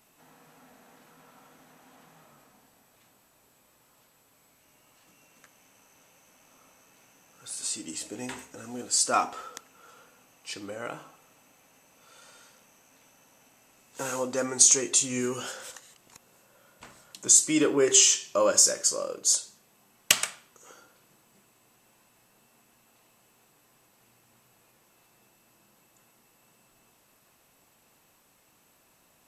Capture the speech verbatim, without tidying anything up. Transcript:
That's the C D spinning, and I'm going to stop Chimera. And I will demonstrate to you the speed at which O S X loads.